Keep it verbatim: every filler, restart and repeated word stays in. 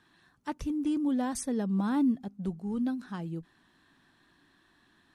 at hindi mula sa laman at dugo ng hayop,